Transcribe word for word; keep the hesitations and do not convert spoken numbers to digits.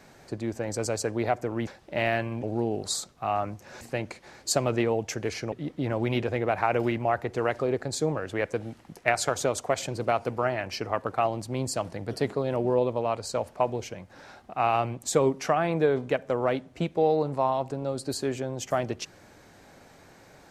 to do things. As I said, we have to read and rules. Um, I think some of the old traditional, you know, we need to think about how do we market directly to consumers. We have to ask ourselves questions about the brand. Should HarperCollins mean something, particularly in a world of a lot of self-publishing? Um, so trying to get the right people involved in those decisions, trying to